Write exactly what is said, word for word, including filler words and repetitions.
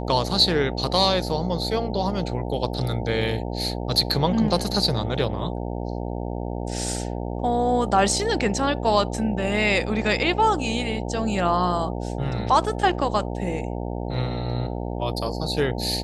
그러니까 사실 바다에서 한번 수영도 하면 좋을 것 같았는데 아직 그만큼 음. 따뜻하진 않으려나? 어, 날씨는 괜찮을 것 같은데 우리가 일 박 이 일 일정이라 좀 음, 빠듯할 것 같아. 음, 맞아. 사실